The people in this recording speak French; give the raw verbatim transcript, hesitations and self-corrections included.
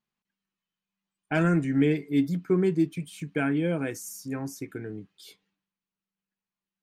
Alain Dumay est diplômé d'études supérieures ès sciences économiques.